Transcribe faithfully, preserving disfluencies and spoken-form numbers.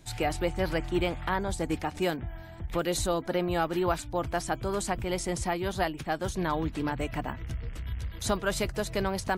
que ás veces requiren anos de dedicación. Por eso o premio abriu as portas a todos aqueles ensaios realizados na última década. Son proxectos que non están